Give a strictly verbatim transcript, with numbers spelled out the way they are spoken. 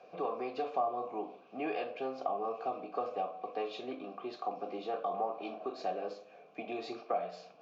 To a major farmer group, new entrants are welcome because they are potentially increased competition among input sellers, reducing price.